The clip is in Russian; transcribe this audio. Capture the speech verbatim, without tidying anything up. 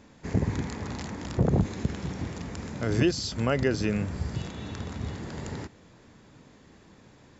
this magazine